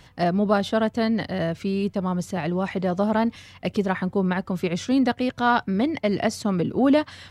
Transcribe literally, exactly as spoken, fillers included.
مباشرة في تمام الساعة الواحدة ظهرا. أكيد راح نكون معكم في عشرين دقيقة من الأسهم الأولى.